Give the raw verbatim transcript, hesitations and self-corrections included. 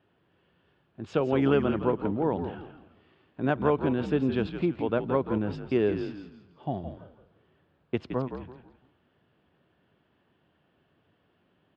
And so, so we live in a broken world now. And that brokenness isn't just people, that brokenness is home. It's broken.